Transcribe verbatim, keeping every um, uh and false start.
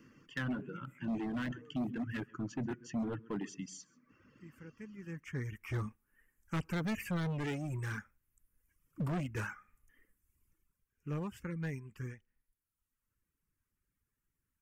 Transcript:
Canada and the United Kingdom have considered similar policies. I Fratelli del Cerchio, attraverso Andreina, guida la vostra mente